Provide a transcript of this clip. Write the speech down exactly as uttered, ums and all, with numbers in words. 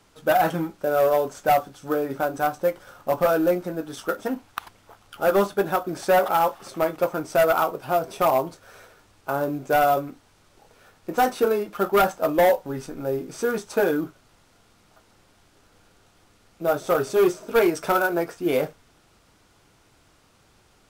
It's better than our old stuff. It's really fantastic. I'll put a link in the description. I've also been helping Sarah out, my girlfriend Sarah out with her charms, and um, it's actually progressed a lot recently. Series two, no sorry, Series three is coming out next year,